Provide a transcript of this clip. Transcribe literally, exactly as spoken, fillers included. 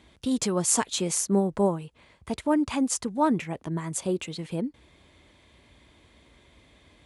Peter was such a small boy that one tends to wonder at the man's hatred of him.